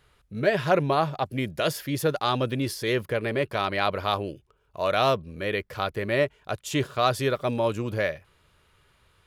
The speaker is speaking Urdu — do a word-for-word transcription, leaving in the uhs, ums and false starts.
میں ہر ماہ اپنی دس فیصد آمدنی سیو کرنے میں کامیاب رہا ہوں اور اب میرے کھاتے میں اچھی خاصی رقم موجود ہے۔